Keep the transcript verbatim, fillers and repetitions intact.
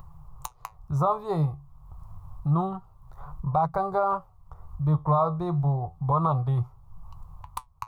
Janvier num, bakanga be kula be bo bɔnande.